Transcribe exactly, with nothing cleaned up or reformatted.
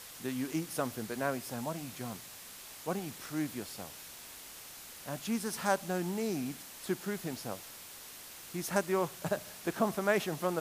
that you eat something, but now he's saying, why don't you jump? Why don't you prove yourself? Now, Jesus had no need to prove himself. He's had the, the confirmation from the